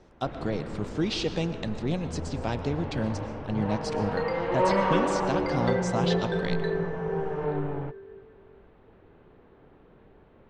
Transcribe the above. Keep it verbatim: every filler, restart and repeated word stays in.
Upgrade for free shipping and three sixty-five day returns on your next order. That's quince.com slash upgrade.